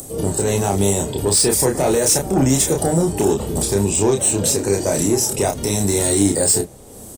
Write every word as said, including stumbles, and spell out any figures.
um treinamento, você fortalece a política como um todo. Nós temos oito subsecretarias que atendem aí essa